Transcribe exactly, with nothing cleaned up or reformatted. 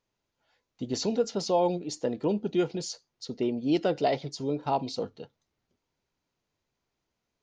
Die Gesundheitsversorgung ist ein Grundbedürfnis, zu dem jeder gleichen Zugang haben sollte.